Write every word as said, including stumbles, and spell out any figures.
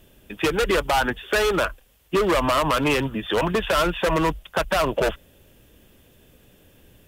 nti ene de ba no sei na yewura maama ne N B C om de san sem no kata nkof